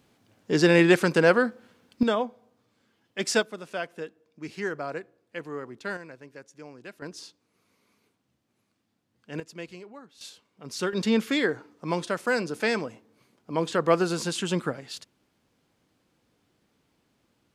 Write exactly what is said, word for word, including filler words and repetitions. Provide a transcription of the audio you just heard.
Is it any different than ever? No, except for the fact that we hear about it everywhere we turn. I think that's the only difference. And it's making it worse. Uncertainty and fear amongst our friends, a family, amongst our brothers and sisters in Christ.